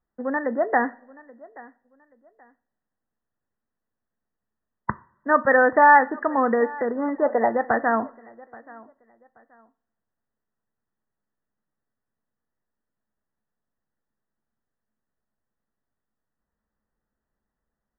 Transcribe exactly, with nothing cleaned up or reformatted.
¿Alguna leyenda? ¿Alguna leyenda? ¿Alguna leyenda? No, pero o sea, así como de experiencia que le haya pasado. Que le haya pasado. Que le haya pasado.